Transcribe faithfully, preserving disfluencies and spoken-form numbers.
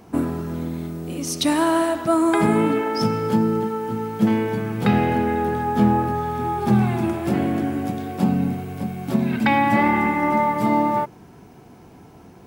These dry bones,